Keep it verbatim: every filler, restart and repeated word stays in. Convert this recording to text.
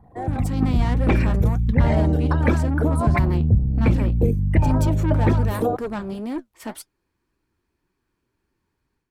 चाइनाया रोखा नर्थ आरो ब्रिटेनजों फज'जानाय, नाथाय दिन्थिफुंग्राफोरा गोबाङैनो साबसिन।